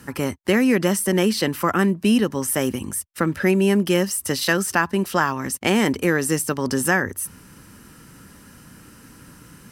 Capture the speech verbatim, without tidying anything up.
Market. They're your destination for unbeatable savings, from premium gifts to show-stopping flowers and irresistible desserts.